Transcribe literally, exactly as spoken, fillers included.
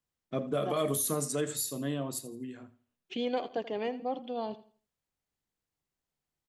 ابدا بقى صح. ارصها ازاي في الصينيه واسويها؟ في نقطة كمان برضو